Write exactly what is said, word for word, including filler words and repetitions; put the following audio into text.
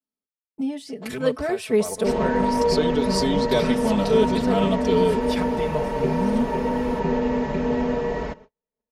Usually the grocery stores. So you just, so you just got people on the hood just running up the hood.